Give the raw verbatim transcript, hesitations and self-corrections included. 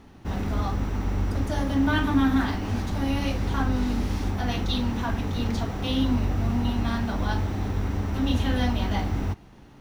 มันก็ก็เจอกันบ้านทำอาหารช่วยทำอะไรกินพาไปกินช้อปปิ้งนู่นนี่นั่นแต่ว่าก็มีแค่เรื่องนี้แหละ